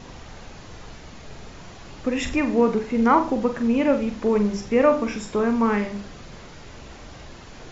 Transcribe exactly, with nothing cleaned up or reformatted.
Прыжки в воду. Финал Кубок мира в Японии с первого по шестое мая.